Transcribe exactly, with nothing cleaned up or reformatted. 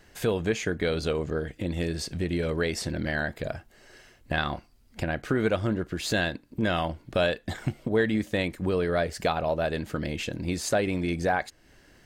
Phil Vischer goes over in his video Race in America. Now, can I prove it one hundred percent? No, but where do you think Willie Rice got all that information? He's citing the exact